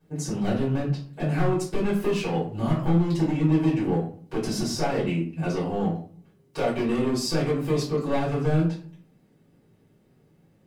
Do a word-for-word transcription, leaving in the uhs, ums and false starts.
enlightenment, and how it's beneficial not only to the individual, but to society as a whole. Doctor Nato's second Facebook Live event,